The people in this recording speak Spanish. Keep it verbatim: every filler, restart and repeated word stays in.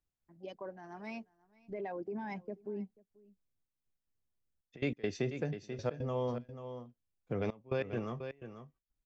y acordándome de la última vez que fui. Sí, ¿qué hiciste? Esa vez no, creo que no pude ir, ¿no?